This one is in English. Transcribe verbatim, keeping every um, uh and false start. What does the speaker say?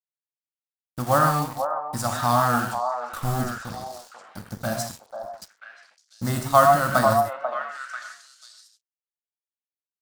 The world is a hard, cold place at the best, made harder by the